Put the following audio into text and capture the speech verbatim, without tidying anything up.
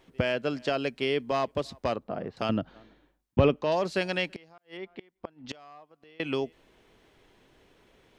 पैदल चल के वापस परत आए सन। बलकौर सिंह ने कहा है कि पंजाब दे लोक